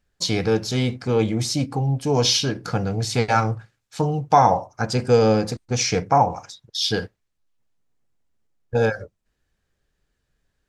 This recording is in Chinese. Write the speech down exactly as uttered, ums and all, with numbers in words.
解的这个游戏工作室，可能像风暴啊，这个这个雪豹啊，是。呃